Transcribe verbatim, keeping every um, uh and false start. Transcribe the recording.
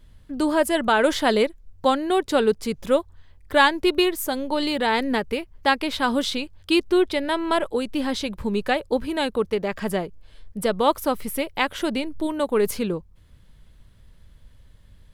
দুহাজার বারো সালের কন্নড় চলচ্চিত্র ক্রান্তিবীর সঙ্গোল্লি রায়ন্নাতে তাঁকে সাহসী কিত্তুর চেনাম্মার ঐতিহাসিক ভূমিকায় অভিনয় করতে দেখা যায়, যা বক্স অফিসে একশো দিন পূর্ণ করেছিল।